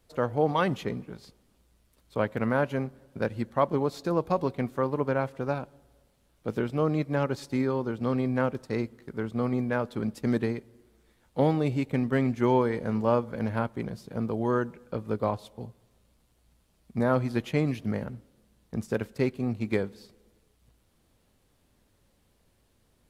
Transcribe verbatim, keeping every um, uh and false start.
our whole mind changes. So I can imagine that he probably was still a publican for a little bit after that. But there's no need now to steal, there's no need now to take, there's no need now to intimidate. Only he can bring joy and love and happiness and the word of the gospel. Now he's a changed man. Instead of taking, he gives.